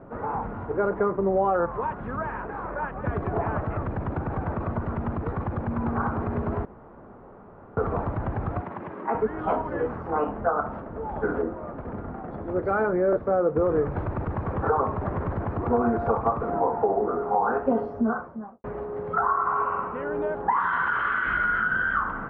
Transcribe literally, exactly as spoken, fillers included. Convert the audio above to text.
We got him coming from the water. Watch your ass. Fat guy's attacking. I just can't do this tonight, Philip. There's a guy on the other side of the building. Come. Blowing yourself up into a hole or a line? Yes, not tonight. Hearing it?